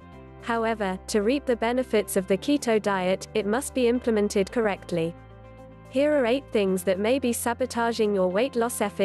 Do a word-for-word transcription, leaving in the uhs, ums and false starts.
However, to reap the benefits of the keto diet, it must be implemented correctly. Here are eight things that may be sabotaging your weight loss efforts.